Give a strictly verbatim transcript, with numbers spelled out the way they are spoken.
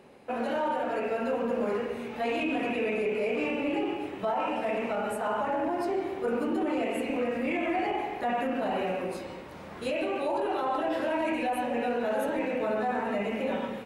முதலாவது நபருக்கு வந்து ஊட்டும்பொழுது கையை மடிக்க வேண்டிய தேவையும் இல்லை, வாய்க்கு கண்டிப்பாக சாப்பாடு போச்சு, ஒரு குத்துமணி அரிசி கூட கீழே விட தட்டும் காலியாக போச்சு. ஏதோ போகிற வாக்குல புராண இதிகாசங்கள் ஒரு கதை சொல்லிட்டு போறதா நாங்கள் நினைக்கிறோம்.